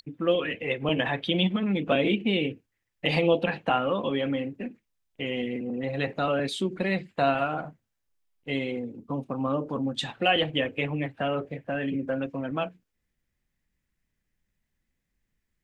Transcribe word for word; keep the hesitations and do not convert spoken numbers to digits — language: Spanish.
ejemplo, eh, eh, bueno, es aquí mismo en mi país y es en otro estado, obviamente. Eh, es el estado de Sucre, está eh, conformado por muchas playas, ya que es un estado que está delimitando con el mar.